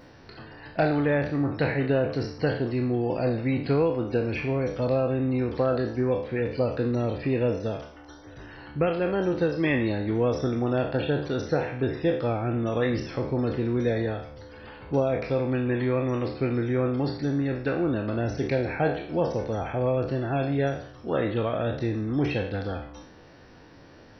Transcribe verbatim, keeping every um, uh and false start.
الولايات المتحدة تستخدم الفيتو ضد مشروع قرار يطالب بوقف إطلاق النار في غزة. برلمان تزمانيا يواصل مناقشة سحب الثقة عن رئيس حكومة الولاية. وأكثر من مليون ونصف المليون مسلم يبدأون مناسك الحج وسط حرارة عالية وإجراءات مشددة.